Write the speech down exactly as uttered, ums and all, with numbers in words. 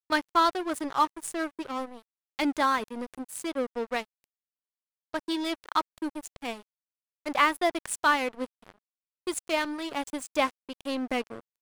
My father was an officer of the army, and died in a considerable rank. But he lived up to his pay, and as that expired with him, his family at his death became beggars,